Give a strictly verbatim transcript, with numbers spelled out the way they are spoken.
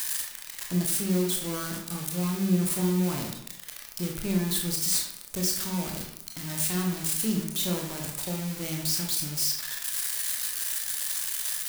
and the fields were of one uniform white. The appearance was dis- discolored, and I found my feet chilled by the cold, damp substance.